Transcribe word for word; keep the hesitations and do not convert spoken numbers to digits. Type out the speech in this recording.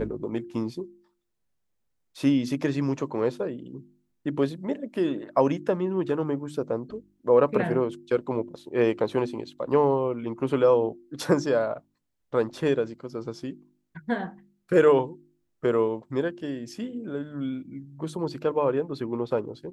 de los dos mil quince. Sí, sí crecí mucho con esa y, y pues mira que ahorita mismo ya no me gusta tanto. Ahora prefiero Claro. escuchar como pas- eh, canciones en español, incluso le he dado chance a rancheras y cosas así. Pero, pero mira que sí, el, el gusto musical va variando según los años, ¿eh?